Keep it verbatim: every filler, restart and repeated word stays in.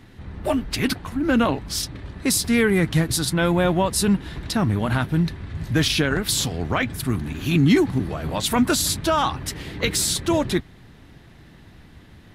Wanted criminals. Hysteria gets us nowhere, Watson. Tell me what happened. The sheriff saw right through me. He knew who I was from the start. Extorted